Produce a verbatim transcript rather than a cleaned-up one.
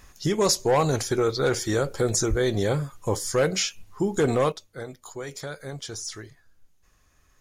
He was born in Philadelphia, Pennsylvania, of French, Huguenot, and Quaker ancestry.